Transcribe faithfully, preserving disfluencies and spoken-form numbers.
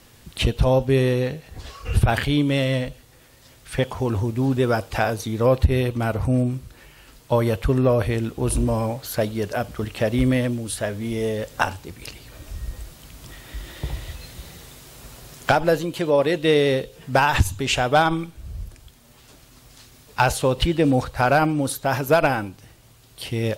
کتاب فخیم فقه الحدود و تعزیرات مرحوم آیت الله العظمی سید عبدالکریم موسوی اردبیلی. قبل از اینکه وارد بحث بشوم، اساتید محترم مستحضرند که